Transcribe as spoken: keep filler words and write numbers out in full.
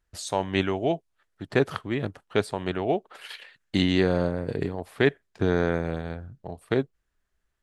cent mille euros, peut-être, oui, à peu près cent mille euros. Et, euh, et en fait, euh, en fait,